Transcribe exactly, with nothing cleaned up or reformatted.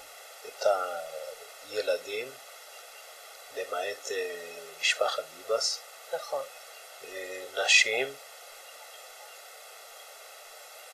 את הילדים, למעט משפחת ביבס. נכון. נשים,